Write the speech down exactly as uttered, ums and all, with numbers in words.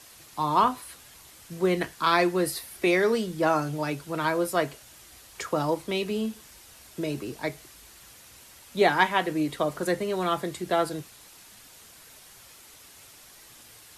off when I was fairly young, like when I was like twelve, maybe, maybe I, yeah, I had to be twelve because I think it went off in two thousand